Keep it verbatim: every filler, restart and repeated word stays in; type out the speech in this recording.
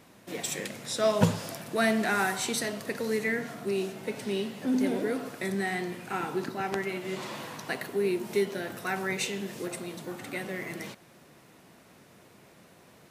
yesterday. So when uh, she said pick a leader, we picked me at the mm-hmm. table group, and then uh, we collaborated. Like we did the collaboration, which means work together, and then.